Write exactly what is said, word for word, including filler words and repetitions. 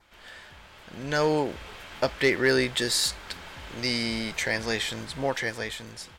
No update really, just the translations, more translations.